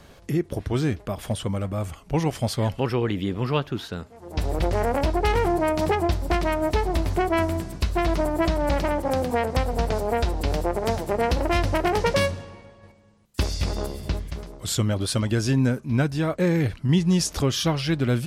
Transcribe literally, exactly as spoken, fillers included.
Et proposé par François Malabave. Bonjour François. Bonjour Olivier, bonjour à tous. Au sommaire de ce magazine, Nadia Hay, ministre chargée de la vie